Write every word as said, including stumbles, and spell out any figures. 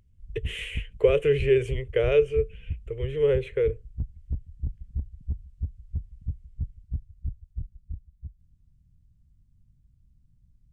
Quatro dias em casa, tá bom demais, cara.